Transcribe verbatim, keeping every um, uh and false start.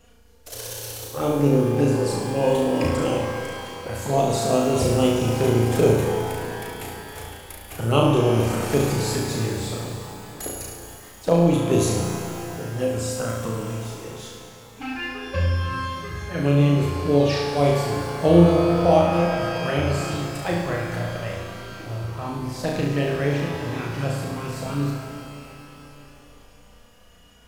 I've been in business a long, long time. My father started this in nineteen thirty-two. And I'm doing it for fifty-six years, so it's always busy. It never stopped all these years. And my name is Paul Schweitzer, owner and partner of Gramercy Typewriter Company. Uh, I'm the second generation, and now Justin, my son,